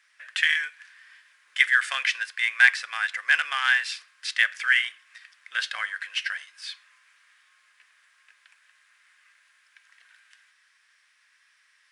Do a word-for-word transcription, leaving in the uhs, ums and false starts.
Two, give your function that's being maximized or minimized. Step three, list all your constraints.